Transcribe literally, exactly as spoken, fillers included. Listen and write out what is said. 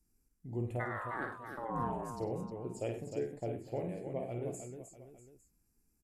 Guten Tag. Stone bezeichnete Kalifornien über alles